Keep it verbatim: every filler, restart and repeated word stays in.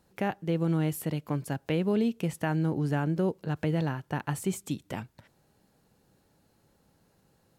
devono essere consapevoli che stanno usando la pedalata assistita.